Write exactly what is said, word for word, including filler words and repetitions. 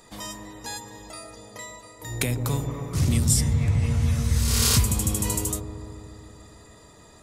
Gecko Music.